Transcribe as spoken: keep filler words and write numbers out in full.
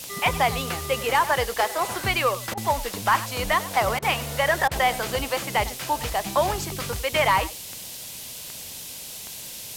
Essa linha seguirá para a educação superior. O ponto de partida é o Enem. Garanta acesso às universidades públicas ou institutos federais